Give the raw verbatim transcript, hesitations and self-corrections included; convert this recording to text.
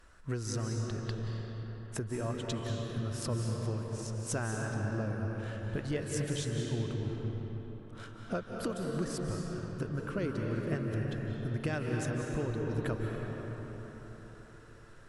Resigned it, said the Archdeacon in a solemn voice, sad and low, but yet sufficiently audible. A sort of whisper that Macready would have envied, and the galleries have applauded with a couple.